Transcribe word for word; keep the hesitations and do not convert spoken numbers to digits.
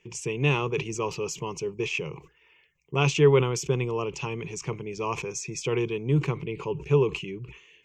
to say now that he's also a sponsor of this show. Last year, when I was spending a lot of time at his company's office, he started a new company called PillowCube,